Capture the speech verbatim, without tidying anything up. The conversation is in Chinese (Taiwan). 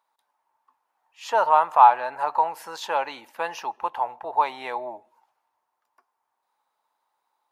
社团法人和公司设立分属不同部会业务。